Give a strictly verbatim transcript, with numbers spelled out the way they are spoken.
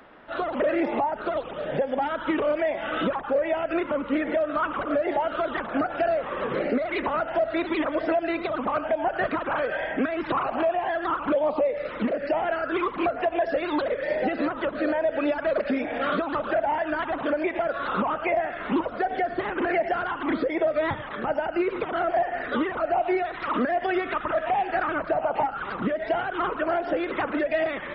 तो फिर इस बात को जज्बात की रो में या कोई आदमी तनकीद के उन्वान पर मेरी बात पर जब मत करे, मेरी बात को पीपी मुस्लिम लीग के उन्वान पर मत देखा जाए। मैं इंसाफ लेने आया हूँ आप लोगों से। ये चार आदमी उस मस्जिद में शहीद हुए जिस मस्जिद की मैंने बुनियादें रखी, जो मस्जिद आज नागद सुरंगी पर वाक़ है। मस्जिद के सेंध में ये चार आदमी शहीद हो गए। आजादी का नाम है, ये आजादी है। मैं तो ये कपड़े पहन कर आना चाहता था, ये चार नौजवान शहीद कर दिए गए हैं।